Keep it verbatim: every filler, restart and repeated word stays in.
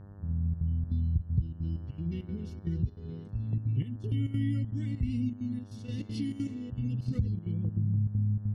Into your brain, set you on the treadmill.